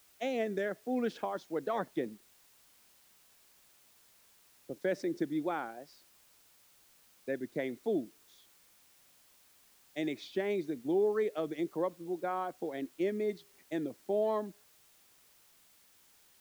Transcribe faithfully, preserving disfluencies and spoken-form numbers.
and their foolish hearts were darkened. Professing to be wise, they became fools and exchanged the glory of the incorruptible God for an image in the form